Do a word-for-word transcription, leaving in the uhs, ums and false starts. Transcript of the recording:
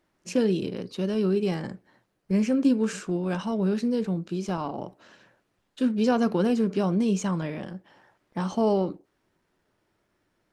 这里觉得有一点人生地不熟，然后我又是那种比较，就是比较在国内就是比较内向的人，然后